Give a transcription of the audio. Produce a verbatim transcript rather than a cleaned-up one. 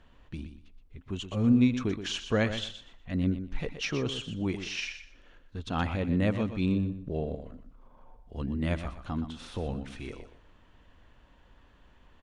be. It was only to express an impetuous wish that I had never been born, or never come to Thornfield.